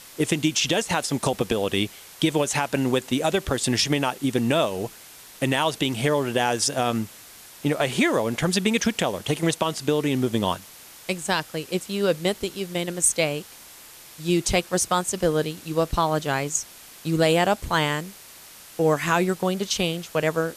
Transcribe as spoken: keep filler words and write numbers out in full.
if indeed she does have some culpability, given what's happened with the other person who she may not even know, and now is being heralded as, um, you know, a hero in terms of being a truth teller, taking responsibility and moving on. Exactly. If you admit that you've made a mistake, you take responsibility, you apologize, you lay out a plan for how you're going to change whatever